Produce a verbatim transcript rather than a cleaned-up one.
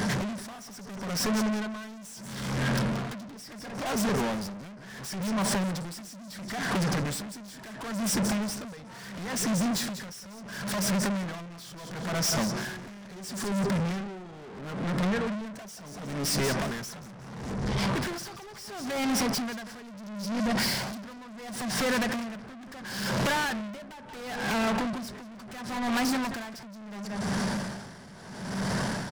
Ele faça essa preparação da maneira mais prazerosa, né? Seria uma forma de você se identificar com as atribuições, se identificar com as disciplinas também. E essa identificação facilita melhor na sua preparação. Esse foi o meu primeiro, minha primeira orientação quando iniciei a palestra. E, professor, como que o senhor vê a iniciativa da Folha Dirigida de promover essa feira da carreira pública para debater uh, o concurso público, que é a forma mais democrática de ingresso?